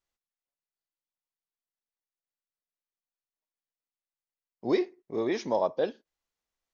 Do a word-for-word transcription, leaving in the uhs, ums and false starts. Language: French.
Oui, oui, oui, je m'en rappelle.